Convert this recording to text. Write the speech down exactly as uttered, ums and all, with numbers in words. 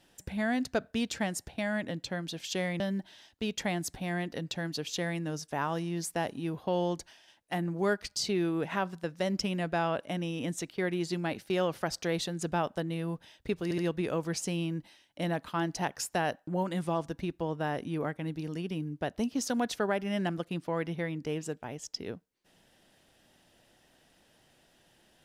Transparent, but be transparent in terms of sharing. Be transparent in terms of sharing those values that you hold, and work to have the venting about any insecurities you might feel or frustrations about the new people you'll be overseeing in a context that won't involve the people that you are going to be leading. But thank you so much for writing in. I'm looking forward to hearing Dave's advice too.